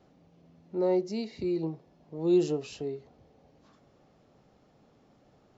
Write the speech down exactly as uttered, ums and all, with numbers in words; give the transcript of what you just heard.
найди фильм выживший